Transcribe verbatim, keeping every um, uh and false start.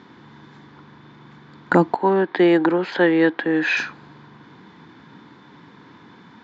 какую ты игру советуешь